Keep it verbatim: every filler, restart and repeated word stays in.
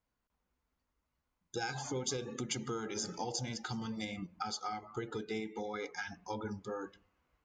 Black-throated butcherbird is an alternate common name, as are brick-o-day boy and organ bird.